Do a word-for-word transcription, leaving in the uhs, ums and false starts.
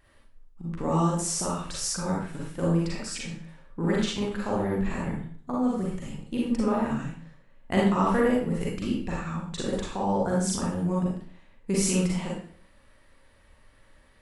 A broad, soft scarf of filmy texture, rich in color and pattern, a lovely thing, even to my eye, and offered it with a deep bow to the tall, unsmiling woman, who seemed to have